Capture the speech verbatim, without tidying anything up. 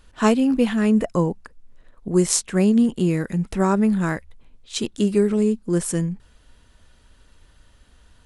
Hiding behind the oak, with straining ear and throbbing heart, she eagerly listened.